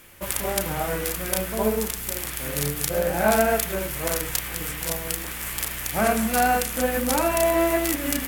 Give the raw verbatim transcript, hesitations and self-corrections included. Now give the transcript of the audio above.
When I've been both say they had the first one, and that they might